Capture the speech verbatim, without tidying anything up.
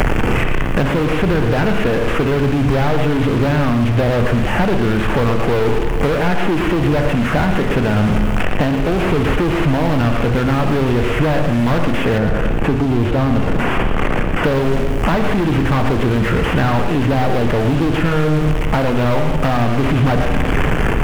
And so it's to their benefit for there to be browsers around that are competitors, quote unquote, that are actually still directing traffic to them, and also still small enough that they're not really a threat in market share to Google's dominance. So I see it as a conflict of interest. Now, is that like a legal term? I don't know. Um, this is my